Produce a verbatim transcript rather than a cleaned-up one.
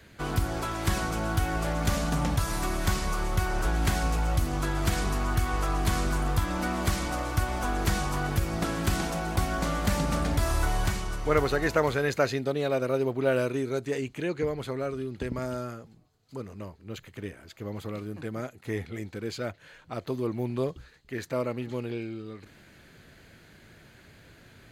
Bueno, pues aquí estamos en esta sintonía, la de Radio Popular, la Ri Ratia, y creo que vamos a hablar de un tema... Bueno, no, no es que crea, es que vamos a hablar de un tema que le interesa a todo el mundo, que está ahora mismo en el